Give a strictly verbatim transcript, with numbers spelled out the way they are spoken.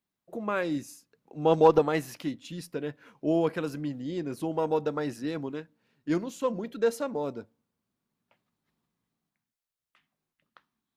pouco mais, uma moda mais skatista, né? Ou aquelas meninas, ou uma moda mais emo, né? Eu não sou muito dessa moda.